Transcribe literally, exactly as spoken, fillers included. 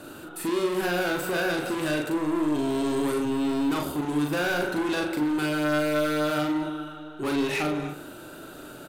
فيها فاكهة والنخل ذات الأكمام والحب